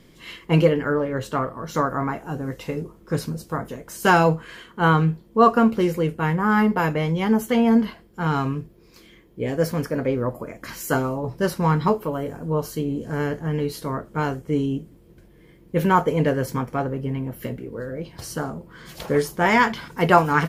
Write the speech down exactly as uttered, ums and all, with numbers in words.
and get an earlier start or start on my other two Christmas projects. So, um, welcome, Please Leave by Nine by Banana Stand. Um, yeah, this one's going to be real quick. So this one, hopefully, we'll see a, a new start by the, if not the end of this month, by the beginning of February. So there's that. I don't know. I